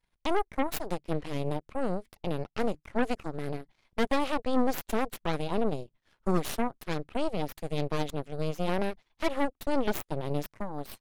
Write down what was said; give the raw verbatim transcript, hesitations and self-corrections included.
In a course of the campaign, they proved, in an unequivocal manner, that they had been misjudged by the enemy, who a short time previous to the invasion of Louisiana had hoped to enlist them in his cause.